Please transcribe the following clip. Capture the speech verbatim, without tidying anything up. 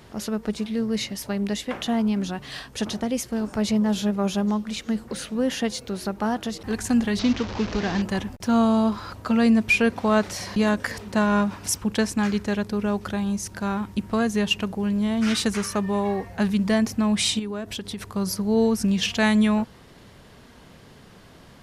Osoby podzieliły się swoim doświadczeniem, że przeczytali swoją poezję na żywo, że mogliśmy ich usłyszeć, tu zobaczyć. Aleksandra Zińczuk, Kultura Enter. To kolejny przykład, jak ta współczesna literatura ukraińska i poezja szczególnie niesie ze sobą ewidentną siłę przeciwko złu, zniszczeniu.